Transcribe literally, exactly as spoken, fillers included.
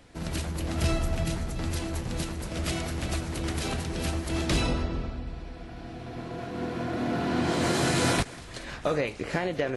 Okay, to kind of demonstrate